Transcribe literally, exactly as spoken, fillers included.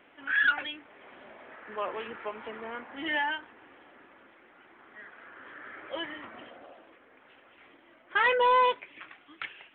this morning? What, were you bumping them? Yeah. Hi, Max!